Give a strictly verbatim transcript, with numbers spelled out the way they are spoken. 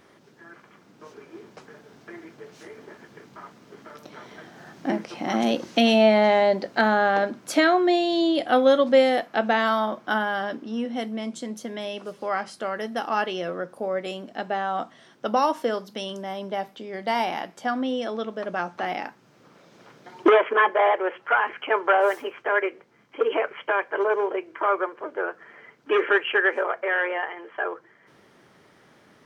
Okay, and uh, tell me a little bit about, uh, you had mentioned to me before I started the audio recording about the ball fields being named after your dad. Tell me a little bit about that. Yes, my dad was Price Kimbrough, and he started, he helped start the Little League program for the Buford Sugar Hill area, and so